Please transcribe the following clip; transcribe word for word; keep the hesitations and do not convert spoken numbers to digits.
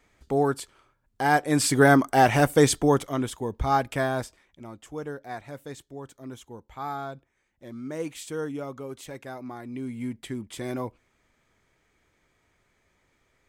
Sports, at Instagram at Hefe Sports underscore podcast, and on Twitter at Hefe Sports underscore pod. And make sure y'all go check out my new YouTube channel.